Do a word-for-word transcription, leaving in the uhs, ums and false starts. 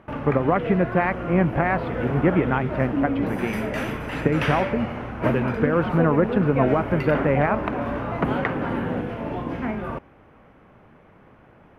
for the rushing attack and passing. He can give you nine, ten catches a game. Stays healthy, but an embarrassment of riches and the weapons that they have.